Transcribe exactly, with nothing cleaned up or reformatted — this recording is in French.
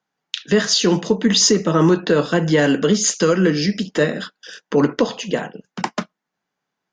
Version propulsée par un moteur radial Bristol Jupiter pour le Portugal.